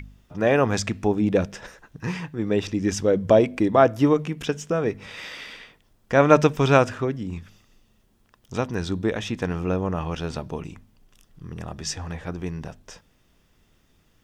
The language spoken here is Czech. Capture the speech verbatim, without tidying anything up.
nejenom hezky povídat, vymýšlí ty svoje bajky, má divoký představy. Kam na to pořád chodí? Zatne zuby, až jí ten vlevo nahoře zabolí. Měla by si ho nechat vyndat.